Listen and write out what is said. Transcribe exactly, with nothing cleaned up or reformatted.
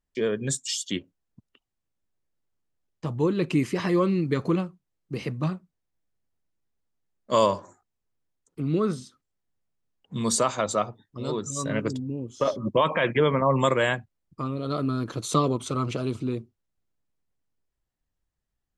الناس بتشتريها. طب بقول لك ايه، في حيوان بياكلها بيحبها؟ اه. الموز. صح يا صاحبي، لا موز. انا انا كنت الموز. متوقع تجيبها من اول مره يعني. انا لا لا، انا كانت صعبه بصراحه، مش عارف ليه.